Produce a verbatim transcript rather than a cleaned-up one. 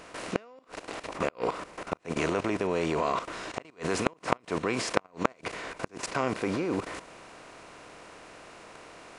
No? No, I think you're lovely the way you are. Anyway, there's no time to restyle Meg, as it's time for you